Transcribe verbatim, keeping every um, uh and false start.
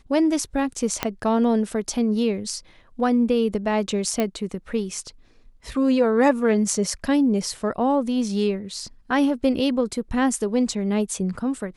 When this practice had gone on for ten years, one day the badger said to the priest, "Through your reverence's kindness for all these years, I have been able to pass the winter nights in comfort.